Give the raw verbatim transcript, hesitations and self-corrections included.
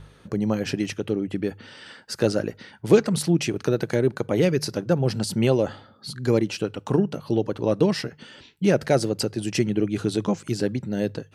понимаешь речь, которую тебе сказали. В этом случае, вот когда такая рыбка появится, тогда можно смело говорить, что это круто, хлопать в ладоши и отказываться от изучения других языков и забить на это